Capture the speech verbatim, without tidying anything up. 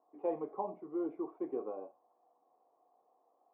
became a controversial figure there.